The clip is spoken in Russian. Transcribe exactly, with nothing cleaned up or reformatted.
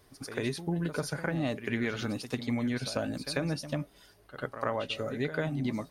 Республика сохраняет приверженность таким универсальным ценностям, как права человека, демократия,